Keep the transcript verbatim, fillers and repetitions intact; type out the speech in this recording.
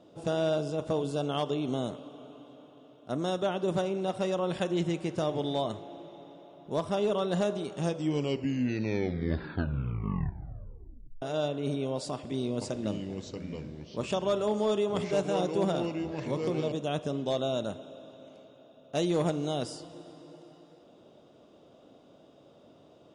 فاز فوزا عظيما. أما بعد، فإن خير الحديث كتاب الله، وخير الهدي هدي نبينا محمد آله وصحبه وسلم، وشر الأمور محدثاتها، وكل بدعة ضلالة. أيها الناس،